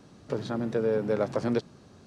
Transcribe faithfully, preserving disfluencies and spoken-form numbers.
Precisamente de, de la estación de